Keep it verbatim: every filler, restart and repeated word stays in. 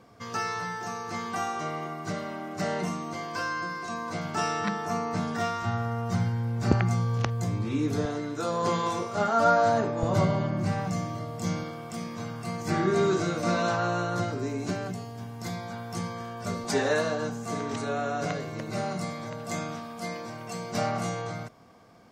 And even though I walk through the valley of death and dying,